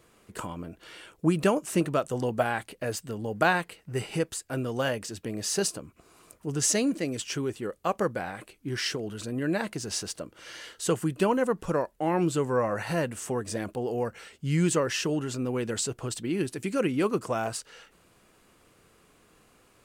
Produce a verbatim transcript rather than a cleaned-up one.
common. We don't think about the low back as the low back, the hips, and the legs as being a system. Well, the same thing is true with your upper back, your shoulders, and your neck as a system. So if we don't ever put our arms over our head, for example, or use our shoulders in the way they're supposed to be used, if you go to yoga class,